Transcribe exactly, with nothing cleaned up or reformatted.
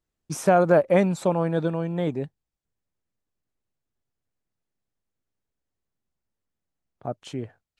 Bilgisayarda en son oynadığın oyun neydi? P U B G.